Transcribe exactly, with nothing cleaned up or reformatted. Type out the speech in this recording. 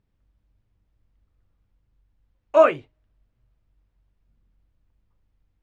Hoy